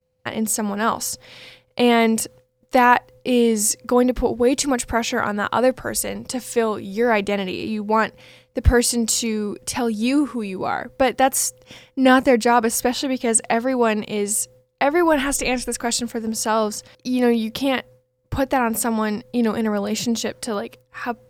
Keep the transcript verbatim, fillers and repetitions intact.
in someone else. And that is going to put way too much pressure on that other person to fill your identity. You want the person to tell you who you are, but that's not their job, especially because everyone is, everyone has to answer this question for themselves. You know, you can't put that on someone, you know, in a relationship to like have